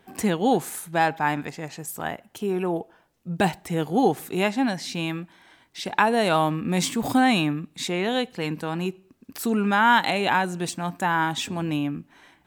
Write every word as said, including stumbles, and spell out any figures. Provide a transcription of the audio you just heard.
טירוף ב-אלפיים ושש עשרה, כאילו בטירוף. יש אנשים שעד היום משוכנעים שהילרי קלינטון היא צולמה אי אז בשנות ה-שמונים,